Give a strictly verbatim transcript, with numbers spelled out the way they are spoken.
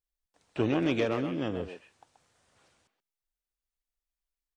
دنیا نگرانی نداشت.